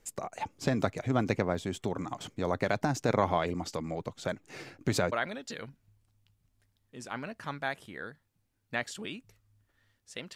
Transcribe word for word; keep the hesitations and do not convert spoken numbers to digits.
Ja sen takia hyvän tekeväisyysturnaus, jolla kerätään sitten rahaa ilmastonmuutoksen pysäyttämiseen. What I'm going to do is I'm going to come back here next week, same